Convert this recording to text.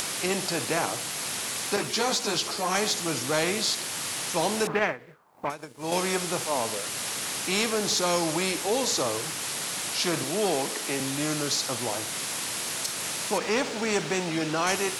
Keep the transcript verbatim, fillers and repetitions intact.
into death, that just as Christ was raised from the dead by the glory of the Father, even so we also should walk in newness of life. For if we have been united